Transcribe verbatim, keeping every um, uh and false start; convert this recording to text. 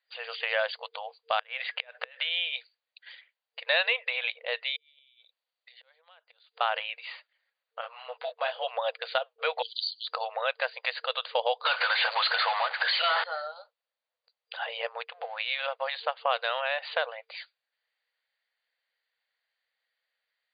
Não sei se você já escutou. Paredes, que é até de... Que não é nem dele, é de, de Jorge Mateus. Paredes. Um pouco mais romântica, sabe? Eu gosto de música romântica, assim, que esse cantor de forró canta essas músicas românticas. Uhum. Aí é muito bom. E a voz do Safadão é excelente.